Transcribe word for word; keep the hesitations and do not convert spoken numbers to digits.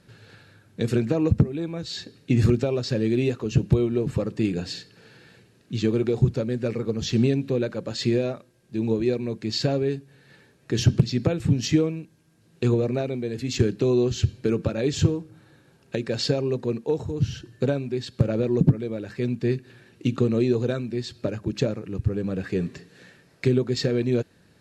enfrentar los problemas y disfrutar las alegrías con su pueblo fue Artigas. Y yo creo que justamente el reconocimiento, la capacidad de un gobierno que sabe que su principal función es gobernar en beneficio de todos, pero para eso hay que hacerlo con ojos grandes para ver los problemas de la gente y con oídos grandes para escuchar los problemas de la gente, que es lo que se ha venido